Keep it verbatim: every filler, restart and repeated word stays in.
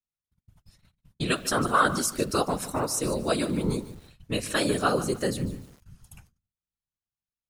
Il obtiendra un disque d'or en France et au Royaume-Uni, mais faillira aux États-Unis.